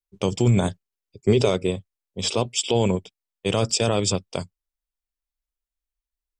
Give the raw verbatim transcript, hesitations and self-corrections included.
tuttav tunne, et midagi, mis laps loonud, ei raatsi ära visata.